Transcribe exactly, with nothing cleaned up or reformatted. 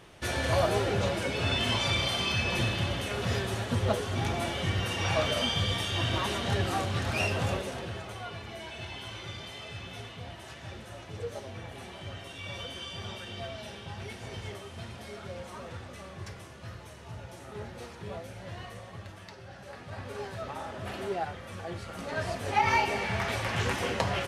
Yeah, I just